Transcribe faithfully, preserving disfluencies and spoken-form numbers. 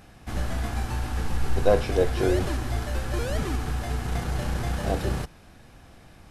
Look at that trajectory. That's